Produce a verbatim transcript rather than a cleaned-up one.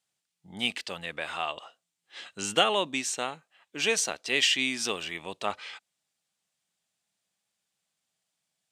Nikto nebehal. Zdalo by sa, že sa teší zo života.